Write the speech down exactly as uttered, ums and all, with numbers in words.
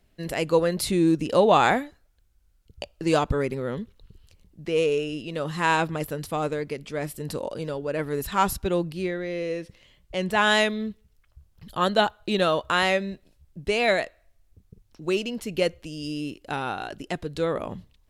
And I go into the O R, the operating room. They, you know, have my son's father get dressed into, you know, whatever this hospital gear is. And I'm on the, you know, I'm there waiting to get the uh, the epidural.